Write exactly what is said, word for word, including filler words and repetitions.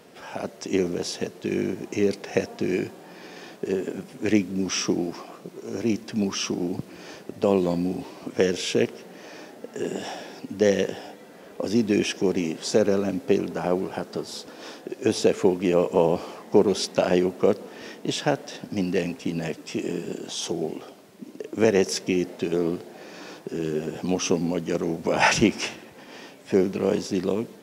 hát élvezhető, érthető, rigmusú, ritmusú, dallamú versek, de az időskori szerelem például, hát az összefogja a korosztályokat, és hát mindenkinek szól. Vereckétől Mosonmagyaróvárig földrajzilag.